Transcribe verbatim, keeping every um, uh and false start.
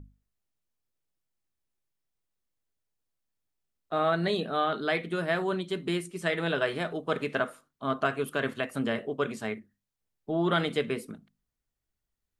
आ, नहीं, लाइट जो है वो नीचे बेस की साइड में लगाई है, ऊपर की तरफ, अ, ताकि उसका रिफ्लेक्शन जाए ऊपर की साइड, पूरा नीचे बेस में।